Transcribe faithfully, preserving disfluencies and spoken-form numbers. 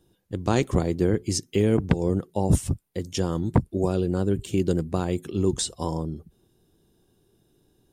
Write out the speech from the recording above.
A bike rider is airborne off a jump while another kid on a bike looks on.